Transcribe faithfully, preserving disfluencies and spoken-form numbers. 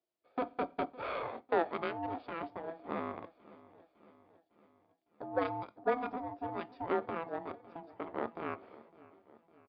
When, when it doesn't feel like too bad, when it seems like